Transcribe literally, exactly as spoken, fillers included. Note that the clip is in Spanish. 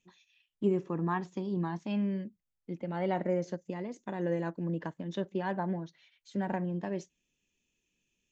y de formarse, y más en el tema de las redes sociales para lo de la comunicación social, vamos, es una herramienta bestial.